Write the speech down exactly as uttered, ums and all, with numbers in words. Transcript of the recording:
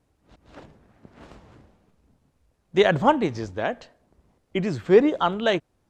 The advantage is that it is very unlikely